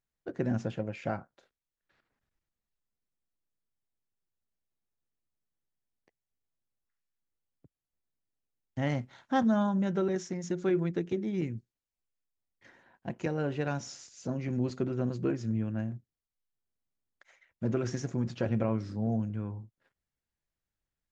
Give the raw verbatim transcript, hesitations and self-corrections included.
A criança achava chato. É. Ah, não, minha adolescência foi muito aquele, aquela geração de música dos anos dois mil, né? Minha adolescência foi muito Charlie Brown júnior